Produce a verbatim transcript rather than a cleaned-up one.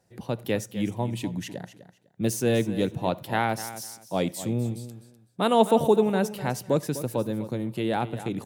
پادکست گیرها میشه گوش کرد، مثل گوگل پادکست، آیتونز. من و آفا خودمون از کست باکس استفاده میکنیم که یه اپ خیلی